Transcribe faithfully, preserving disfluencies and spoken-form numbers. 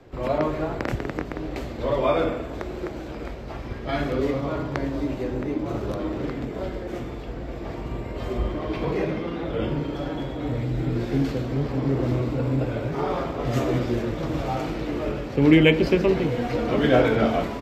So would you like to say something?